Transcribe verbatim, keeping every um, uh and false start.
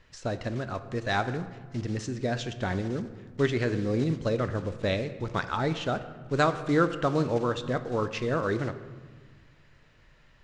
Side tenement up Fifth Avenue into Missus Gaster's dining room, where she has a million plate on her buffet, with my eyes shut, without fear of stumbling over a step or a chair or even a